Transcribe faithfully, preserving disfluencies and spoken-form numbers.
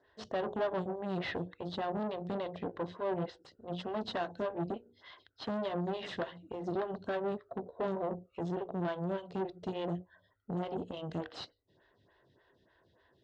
kitarikuraba omu maisho ekya Bwindi Impenetrable Forest nikimwe kyakabiri ky'enyamaishwa eziri omu kabi k'okuhwaho ezirikumanywa nk'ebiteera nari engagi.